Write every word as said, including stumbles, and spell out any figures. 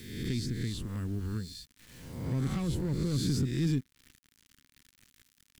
face to face with my Wolverine. While the college football playoff system isn't